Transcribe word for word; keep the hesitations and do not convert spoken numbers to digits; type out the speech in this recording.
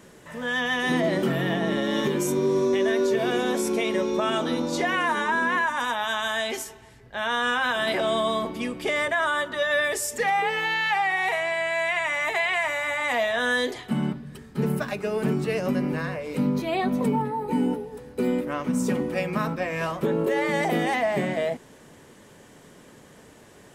And I just can't apologize. I hope you can understand. If I go to jail tonight, jail tonight, promise you'll pay my bail.